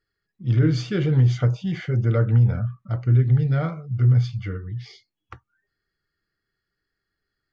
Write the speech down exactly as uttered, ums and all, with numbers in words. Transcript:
Il est le siège administratif de la gmina, appelée Gmina Domaśijowice.